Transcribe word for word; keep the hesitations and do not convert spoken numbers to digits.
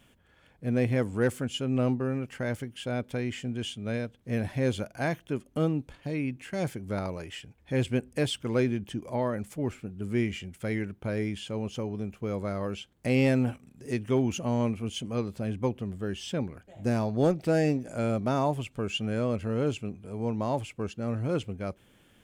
and they have reference a number and a traffic citation, this and that, and has an active unpaid traffic violation, has been escalated to our enforcement division, failure to pay so-and-so within twelve hours, and it goes on with some other things. Both of them are very similar. Now, one thing, uh, my office personnel and her husband, uh, one of my office personnel and her husband got,